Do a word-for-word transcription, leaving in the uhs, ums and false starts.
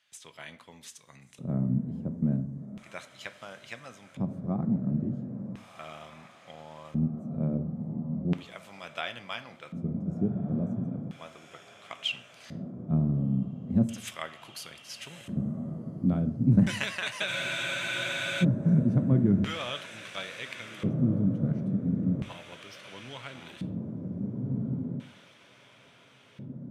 dass du reinkommst und ähm, ich habe mir gedacht, ich habe mal, ich habe mal so ein paar Fragen an dich ähm, und, und äh, wo mich einfach mal deine Meinung dazu interessiert, aber lass uns einfach mal darüber quatschen. Ähm, erste Frage, guckst du eigentlich das Dschungel? Nein. Ich habe mal gehört, um drei Ecken, dass du so ein Trash-T V-Liebhaber bist, aber nur heimlich.